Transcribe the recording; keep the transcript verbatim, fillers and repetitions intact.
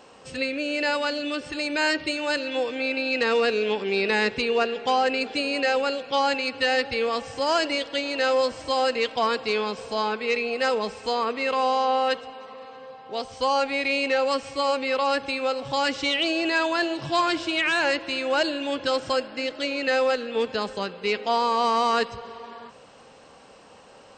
المسلمين والمسلمات والمؤمنين والمؤمنات والقانتين والقانتات والصادقين والصادقات والصابرين والصابرات والصابرين والصابرات والخاشعين والخاشعات والمتصدقين والمتصدقات